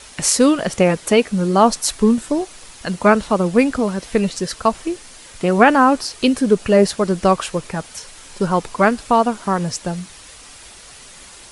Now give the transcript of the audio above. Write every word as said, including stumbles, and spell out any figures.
As soon as they had taken the last spoonful and Grandfather Winkle had finished his coffee, they ran out into the place where the dogs were kept to help Grandfather harness them.